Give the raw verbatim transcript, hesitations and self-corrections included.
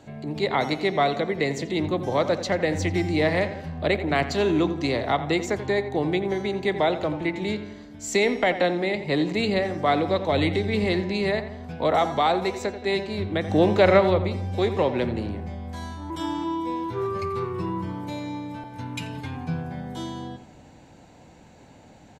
इनके आगे के बाल का भी डेंसिटी इनको बहुत अच्छा डेंसिटी दिया है और एक नेचुरल लुक दिया है। आप देख सकते हैं कोम्बिंग में भी इनके बाल कम्प्लीटली सेम पैटर्न में हेल्दी है, बालों का क्वालिटी भी हेल्दी है और आप बाल देख सकते हैं कि मैं कोम कर रहा हूँ अभी, कोई प्रॉब्लम नहीं है।